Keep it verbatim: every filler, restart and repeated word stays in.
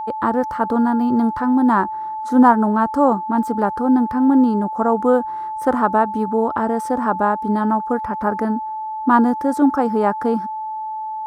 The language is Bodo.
आरो थाद'नानै नोंथांमोना जुनार नङाथ' मानसिब्लाथ' नोंथांमोननि न'खरावबो सोरहाबा बिब' आरो सोरहाबा बिनानावफोर थाथारगोन, मानोथो जंखायहैयाखै